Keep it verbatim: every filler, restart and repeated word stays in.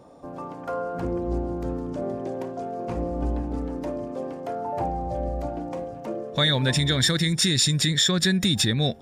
欢迎我们的听众收听《戒心经说真谛》节目，